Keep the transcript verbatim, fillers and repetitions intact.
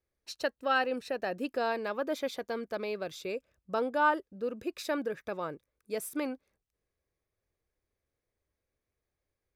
षट्चत्वारिंशदधिक नवदशशतं तमे वर्षे बङ्गाल दुर्भिक्षं दृष्टवान्, यस्मिन्